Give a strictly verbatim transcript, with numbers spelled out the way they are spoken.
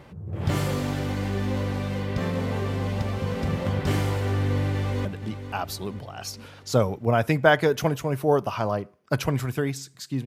The absolute blast. So when I think back at twenty twenty-four, the highlight, uh, twenty twenty-three, excuse me,